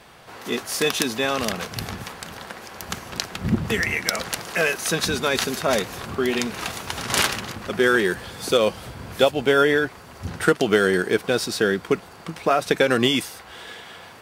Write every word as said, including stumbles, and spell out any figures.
it cinches down on it. There you go. And it cinches nice and tight, creating a barrier. So double barrier, triple barrier if necessary. Put, put plastic underneath